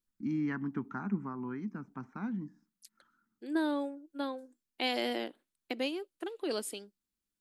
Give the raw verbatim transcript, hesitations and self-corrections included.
E é muito caro o valor aí das passagens? Não, não. É, é bem tranquilo, assim.